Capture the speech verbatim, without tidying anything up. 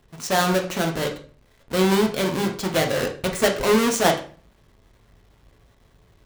sound of trumpet. They meet and eat together, except only such